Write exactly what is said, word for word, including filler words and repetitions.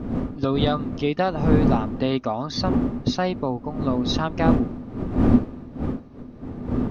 路又唔記得去藍地港深西部公路參加活